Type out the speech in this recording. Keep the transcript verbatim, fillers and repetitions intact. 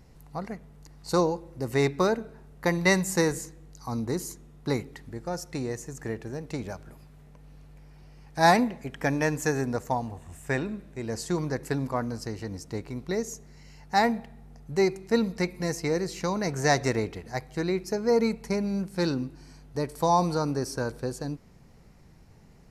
all right. So, the vapor condenses on this plate because T s is greater than T w, and it condenses in the form of a film. We will assume that film condensation is taking place, and the film thickness here is shown exaggerated. Actually, it is a very thin film that forms on this surface, and